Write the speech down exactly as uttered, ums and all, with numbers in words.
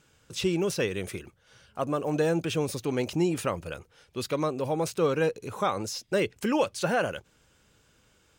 Kino säger i en film att man, om det är en person som står med en kniv framför den, då, ska man, då har man större chans. Nej, förlåt, så här är det.